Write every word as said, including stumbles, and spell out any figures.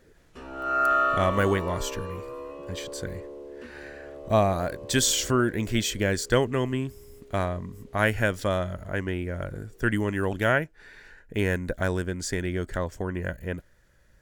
Uh, my weight loss journey, I should say. Uh, just for, in case you guys don't know me, um, I have, uh, I'm a uh, thirty-one year old guy, and I live in San Diego, California, and